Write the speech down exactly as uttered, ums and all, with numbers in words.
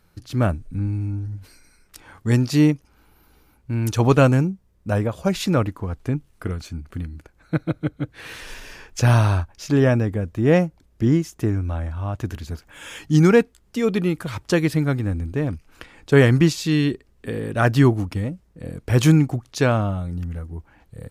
있지만 음, 왠지 음, 저보다는 나이가 훨씬 어릴 것 같은 그러신 분입니다. 자, 실리아 네가드의 Be Still My Heart 들으셨어요. 이 노래 띄워드리니까 갑자기 생각이 났는데 저희 엠비씨 라디오국에 배준 국장님이라고